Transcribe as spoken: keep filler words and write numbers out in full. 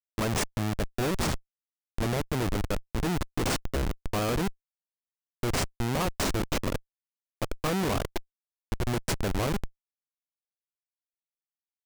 When some depends, the mechanism that brings this clarity is not searchlight, but unlike the mixed light.